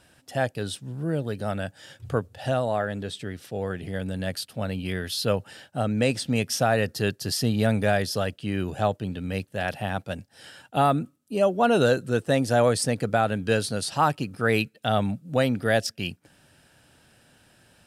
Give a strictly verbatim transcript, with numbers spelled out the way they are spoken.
Tech is really going to propel our industry forward here in the next twenty years. So um, makes me excited to to see young guys like you helping to make that happen. Um, you know, one of the, the things I always think about in business, hockey great um, Wayne Gretzky